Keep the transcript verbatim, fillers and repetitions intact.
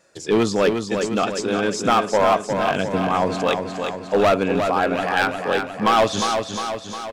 It was like it was like nuts, and it's not far off from that. And I think Miles was like eleven and five and a half. Like Miles just